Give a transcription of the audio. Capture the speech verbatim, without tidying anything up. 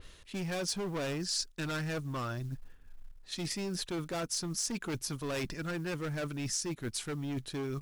She has her ways, and I have mine. She seems to have got some secrets of late, and I never have any secrets from you two.